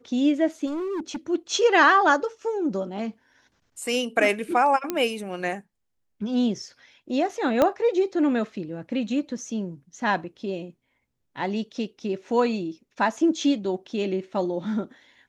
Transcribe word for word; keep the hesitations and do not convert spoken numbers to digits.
quis, assim, tipo, tirar lá do fundo, né. Sim, para ele Porque falar mesmo, né. Isso. E assim, ó, eu acredito no meu filho, eu acredito sim, sabe, que ali que que foi faz sentido o que ele falou.